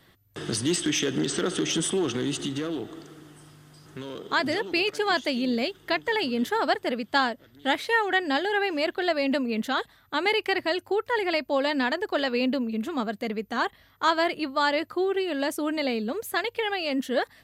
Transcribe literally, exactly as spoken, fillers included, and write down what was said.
С действующей администрацией очень сложно вести диалог. அது பேச்சுவார்த்தை இல்லை, கட்டளை என்று அவர் தெரிவித்தார். ரஷ்யாவுடன் நல்லுறவை மேற்கொள்ள வேண்டும் என்றால் அமெரிக்கர்கள் கூட்டாளிகளைப் போல நடந்து கொள்ள வேண்டும் என்றும் அவர் தெரிவித்தார். அவர் இவ்வாறு கூறியுள்ள சூழ்நிலையிலும் சனிக்கிழமை என்று